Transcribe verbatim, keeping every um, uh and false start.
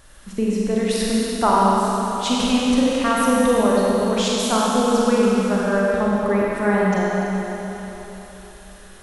With these bittersweet thoughts, she came to the castle doors before she saw who was waiting for her upon the great veranda.